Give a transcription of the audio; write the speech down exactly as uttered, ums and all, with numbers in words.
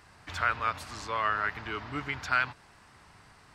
Time lapses are. I can do a moving time